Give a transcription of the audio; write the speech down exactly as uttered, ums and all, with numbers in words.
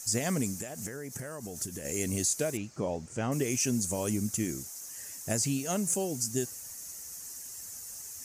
examining that very parable today in his study called Foundations Volume two. As he unfolds this